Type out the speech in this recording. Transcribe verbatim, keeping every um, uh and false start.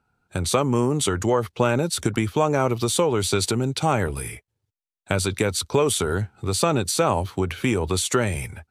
and some moons or dwarf planets could be flung out of the solar system entirely. As it gets closer, the Sun itself would feel the strain.